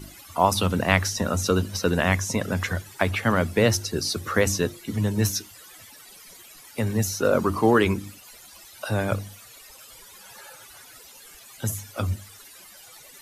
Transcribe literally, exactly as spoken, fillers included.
also have an accent, a southern, southern accent, and I try, I try my best to suppress it. Even in this, in this uh, recording, uh, a, a,